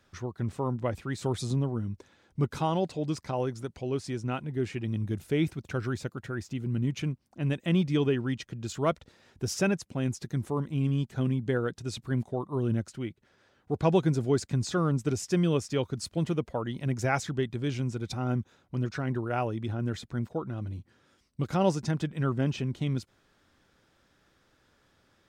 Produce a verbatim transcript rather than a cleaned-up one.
which were confirmed by three sources in the room, McConnell told his colleagues that Pelosi is not negotiating in good faith with Treasury Secretary Steven Mnuchin and that any deal they reach could disrupt the Senate's plans to confirm Amy Coney Barrett to the Supreme Court early next week. Republicans have voiced concerns that a stimulus deal could splinter the party and exacerbate divisions at a time when they're trying to rally behind their Supreme Court nominee. McConnell's attempted intervention came as